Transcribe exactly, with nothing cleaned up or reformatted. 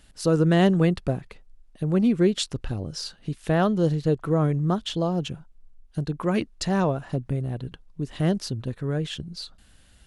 So the man went back, and when he reached the palace, he found that it had grown much larger, and a great tower had been added with handsome decorations.